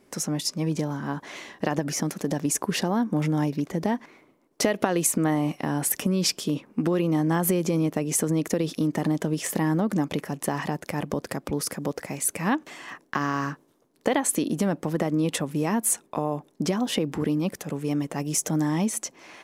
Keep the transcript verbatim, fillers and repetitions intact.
To som ešte nevidela a rada by som to teda vyskúšala, možno aj vy teda. Čerpali sme z knižky Burina na zjedenie, takisto z niektorých internetových stránok, napríklad záhradkár bodka pluska bodka es ká. A teraz si ideme povedať niečo viac o ďalšej burine, ktorú vieme takisto nájsť